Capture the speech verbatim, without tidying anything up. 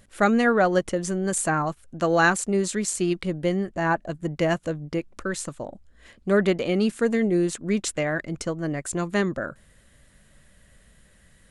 From their relatives in the South, the last news received had been that of the death of Dick Percival, nor did any further news reach there until the next November.